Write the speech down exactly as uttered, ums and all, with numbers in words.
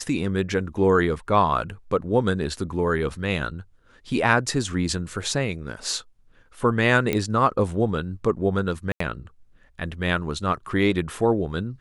the image and glory of God, but woman is the glory of man, he adds his reason for saying this. For man is not of woman, but woman of man. And man was not created for woman,